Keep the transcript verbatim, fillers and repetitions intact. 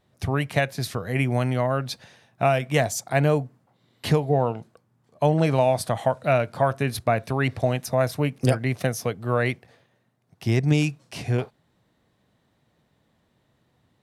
three catches for eighty-one yards. Uh, yes, I know Kilgore only lost to uh, Carthage by three points last week. Yep. Their defense looked great. Give me Kil-